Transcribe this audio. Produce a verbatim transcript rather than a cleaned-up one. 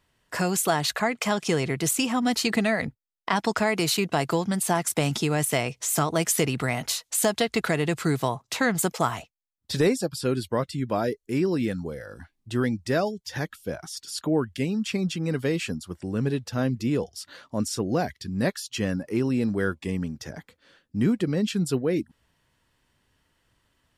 co slash card calculator to see how much you can earn. Apple Card issued by Goldman Sachs Bank U S A, Salt Lake City branch. Subject to credit approval. Terms apply. Today's episode is brought to you by Alienware. During Dell Tech Fest, score game-changing innovations with limited-time deals on select next-gen Alienware gaming tech. New dimensions await.